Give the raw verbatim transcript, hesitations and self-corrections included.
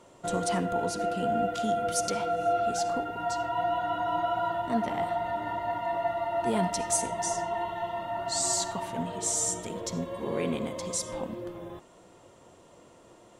or temples of a king keeps, death is called. And there, the antic sits, scoffing his state and grinning at his pomp.